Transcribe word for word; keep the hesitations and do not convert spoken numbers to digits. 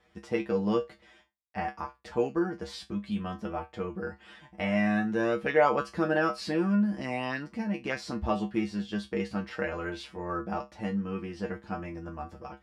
to take a look at October, the spooky month of October, and uh, figure out what's coming out soon, and kind of guess some puzzle pieces just based on trailers for about ten movies that are coming in the month of October.